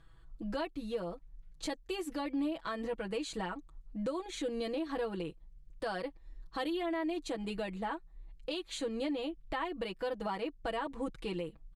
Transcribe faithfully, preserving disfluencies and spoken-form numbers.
गट य छत्तीसगढने आंध्र प्रदेशला दोन शून्यने हरवले, तर हरियाणाने चंदीगढला एक शून्यने टाय ब्रेकरद्वारे पराभूत केले.